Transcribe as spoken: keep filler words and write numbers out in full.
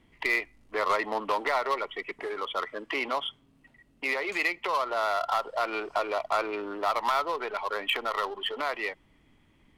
T de Raimundo Ongaro, la C G T de los argentinos, y de ahí directo a la, a, a, a la, al armado de las organizaciones revolucionarias.